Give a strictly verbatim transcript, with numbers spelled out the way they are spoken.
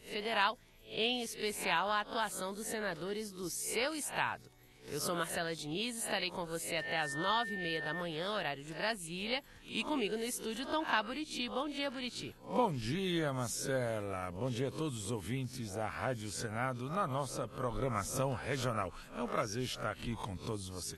federal, em especial a atuação dos senadores do seu estado. Eu sou Marcela Diniz, estarei com você até às nove e meia da manhã, horário de Brasília, e comigo no estúdio Tonká Buriti. Bom dia, Buriti. Bom dia, Marcela. Bom dia a todos os ouvintes da Rádio Senado na nossa programação regional. É um prazer estar aqui com todos vocês.